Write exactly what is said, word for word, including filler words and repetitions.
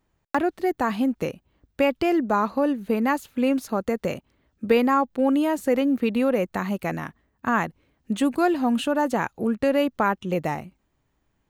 ᱵᱷᱟᱨᱚᱛ ᱨᱮ ᱛᱟᱦᱮᱸᱱᱛᱮ, ᱯᱮᱴᱮᱞ ᱵᱟᱦᱚᱞ ᱵᱷᱮᱱᱟᱥ ᱯᱷᱤᱞᱢᱚᱥ ᱦᱚᱛᱮᱛᱮ ᱵᱮᱱᱟᱣ ᱯᱩᱱᱭᱟ ᱥᱮᱨᱮᱧ ᱵᱷᱤᱰᱤᱭᱳ ᱨᱮᱭ ᱛᱟᱦᱮᱸᱠᱟᱱᱟ ᱟᱨ ᱡᱩᱜᱚᱞ ᱦᱚᱝᱥᱚᱨᱟᱡᱽ ᱟᱜ ᱩᱞᱴᱟᱹᱨᱮᱭ ᱯᱟᱴᱷ ᱞᱮᱫᱟᱭ ᱾